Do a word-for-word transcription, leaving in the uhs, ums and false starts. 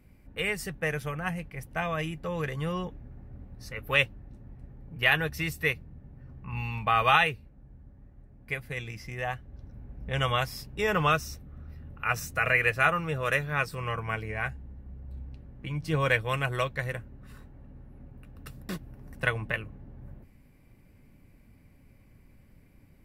ese personaje que estaba ahí todo greñudo se fue. Ya no existe. Bye bye. Qué felicidad. Y nomás, y nomás. Hasta regresaron mis orejas a su normalidad. Pinches orejonas locas era. Trago un pelo.